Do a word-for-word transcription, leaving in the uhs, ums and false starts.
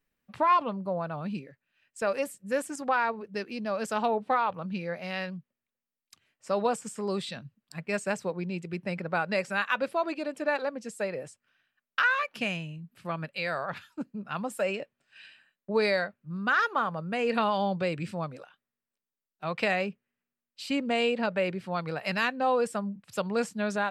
problem going on here. So it's this is why the you know it's a whole problem here. And so what's the solution? I guess that's what we need to be thinking about next. And I, before we get into that, let me just say this. I came from an era, I'm going to say it, where my mama made her own baby formula. Okay? She made her baby formula. And I know it's some, some listeners out